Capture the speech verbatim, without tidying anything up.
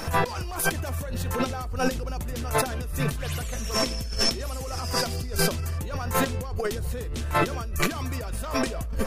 One must get a friendship. When I laugh, when I link up, when I play no time, you think flex I can for me. Yeah, man, all I have to say, so. Yeah, man, Zimbabwe, you say. Yeah, man, Gambia, Zambia.